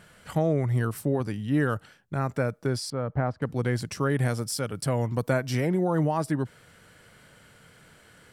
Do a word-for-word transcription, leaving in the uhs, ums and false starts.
tone here for the year. Not that this uh, past couple of days of trade hasn't set a tone, but that January W A S D report